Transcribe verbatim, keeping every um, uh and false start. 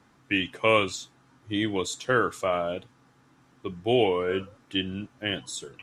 Because he was terrified, the boy didn't answer.